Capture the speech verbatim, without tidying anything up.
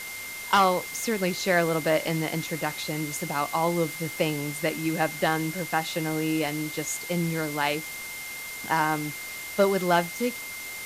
I'll certainly share a little bit in the introduction just about all of the things that you have done professionally and just in your life. Um, but would love to